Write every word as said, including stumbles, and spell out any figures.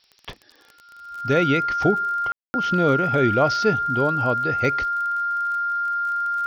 Det gikk fort å snøre høylasset da han hadde hekt.